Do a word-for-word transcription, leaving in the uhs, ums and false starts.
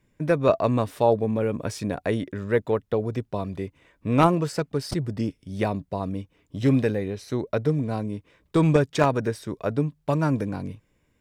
ꯗꯕ ꯑꯃ ꯐꯥꯎꯕ ꯃꯔꯝ ꯑꯁꯤꯅ ꯑꯩ ꯔꯦꯀꯣꯔꯗ ꯇꯧꯕꯗꯤ ꯄꯥꯝꯗꯦ ꯉꯥꯡꯕ ꯁꯛꯄꯁꯤꯕꯨꯗꯤ ꯌꯥꯝ ꯄꯥꯝꯃꯤ ꯌꯨꯝꯗ ꯂꯩꯔꯁꯨ ꯑꯗꯨꯝ ꯉꯥꯡꯉꯤ ꯇꯨꯝꯕ ꯆꯥꯕꯗꯁꯨ ꯑꯗꯨꯝ ꯄꯉꯥꯡꯗ ꯉꯥꯡꯉꯤ꯫